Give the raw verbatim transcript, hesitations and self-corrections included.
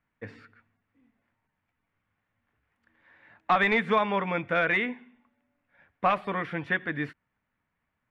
A venit ziua mormântării, pastorul își începe discursul.